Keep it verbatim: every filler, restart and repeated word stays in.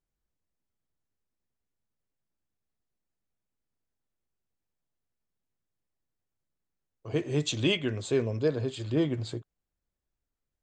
Hitliger, não sei o nome dele, Hitliger, não sei.